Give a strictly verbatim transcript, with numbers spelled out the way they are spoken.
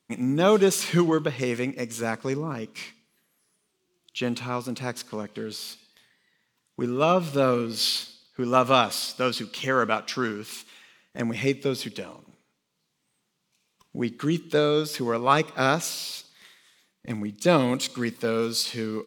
Notice who we're behaving exactly like. Gentiles and tax collectors. We love those who love us, those who care about truth, and we hate those who don't. We greet those who are like us, and we don't greet those who